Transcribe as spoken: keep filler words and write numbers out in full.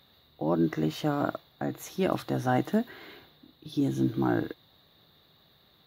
ordentlicher als hier auf der Seite. Hier sind mal